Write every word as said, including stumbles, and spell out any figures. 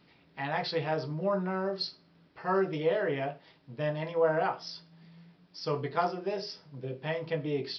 and actually has more nerves per the area than anywhere else. So because of this, the pain can be extreme.